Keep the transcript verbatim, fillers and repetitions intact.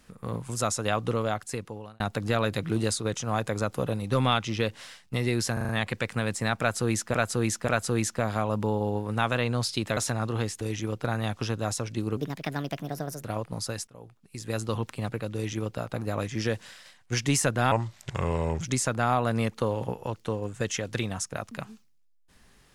v zásade outdoorové akcie povolené a tak ďalej, tak ľudia sú väčšinou aj tak zatvorení doma, čiže nedejú sa nejaké pekné veci na pracoviskách, pracoviskách, pracoviskách alebo na verejnosti, tak sa na druhej strane života akože dá sa vždy urobiť napríklad veľmi pekný rozhovor so zdravotnou sestrou, ísť viac do hĺbky napríklad do jej života a tak ďalej, čiže vždy sa dá, vždy sa dá, len je to o to väčšia drina skrátka.